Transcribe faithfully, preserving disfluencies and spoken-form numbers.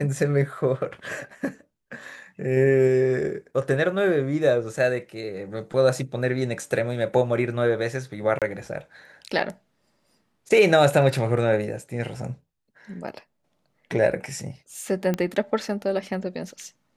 Entonces mejor. Eh, o tener nueve vidas, o sea, de que me puedo así poner bien extremo y me puedo morir nueve veces y voy a regresar. Claro. Sí, no, está mucho mejor nueve vidas, tienes razón. Vale. Claro que sí. Setenta y tres por ciento de la gente piensa así.